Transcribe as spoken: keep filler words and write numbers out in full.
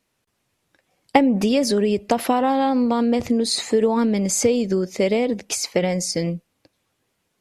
Amedyaz ur yeṭṭafar ara nḍamat n usefru amensay d utrar deg yisefra-nsen.